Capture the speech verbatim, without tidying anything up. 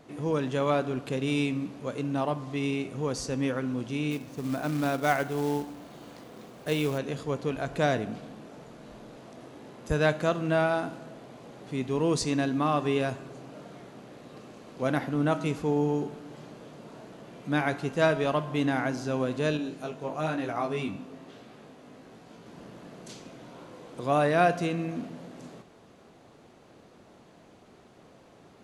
هو الجواد الكريم، وإن ربي هو السميع المجيب. ثم أما بعد، أيها الإخوة الأكارم، تذاكرنا في دروسنا الماضية ونحن نقف مع كتاب ربنا عز وجل القرآن العظيم، غايات